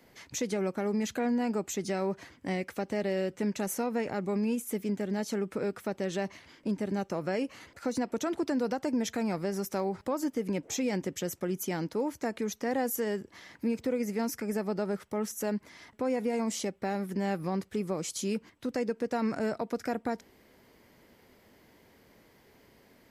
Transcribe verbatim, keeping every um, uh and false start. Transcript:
przydział lokalu mieszkalnego, przydział kwatery tymczasowej albo miejsce w internacie lub kwaterze internatowej. Choć na początku ten dodatek mieszkaniowy został pozytywnie przyjęty przez policjantów, tak już teraz w niektórych związkach zawodowych w Polsce pojawiają się pewne wątpliwości. Tutaj dopytam o Podkarpacie.